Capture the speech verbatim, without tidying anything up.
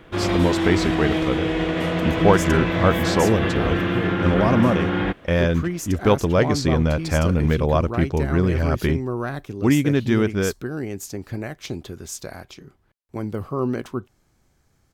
It's the most basic way to put it. You poured your heart and soul into it, and a lot of money, and you've built a legacy in that town and made a lot of people really happy. What are you going to do with it? Experienced in connection to the statue. When the hermit